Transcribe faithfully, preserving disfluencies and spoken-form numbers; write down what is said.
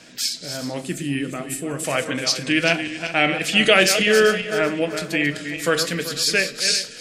Um, I'll give you about four or five minutes to do that. Um, if you guys here um, want to do First Timothy six,